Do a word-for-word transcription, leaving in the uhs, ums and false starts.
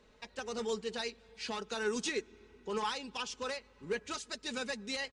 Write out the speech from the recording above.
একটা কথা বলতে চাই, সরকারের উচিত কোনো আইন পাশ করে রেট্রোস্পেক্টিভ এফেক্ট দিয়ে